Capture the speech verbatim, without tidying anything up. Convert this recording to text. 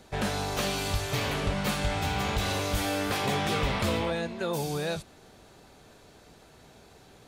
Well, you're going nowhere.